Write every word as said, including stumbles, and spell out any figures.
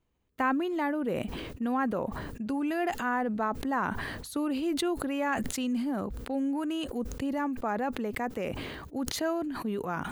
ᱛᱟᱢᱤᱞᱱᱟᱲᱩ ᱨᱮ ᱱᱚᱣᱟ ᱫᱚ ᱫᱩᱞᱟᱹᱲ ᱟᱨ ᱵᱟᱯᱞᱟ ᱥᱩᱨᱦᱤᱡᱩᱜ ᱨᱮᱭᱟᱜ ᱪᱤᱱᱦᱟᱹ ᱯᱚᱝᱜᱩᱱᱤ ᱩᱛᱛᱷᱤᱨᱟᱢ ᱯᱚᱨᱚᱵᱽ ᱞᱮᱠᱟᱛᱮ ᱩᱪᱷᱟᱹᱱ ᱦᱩᱭᱩᱜᱼᱟ ᱾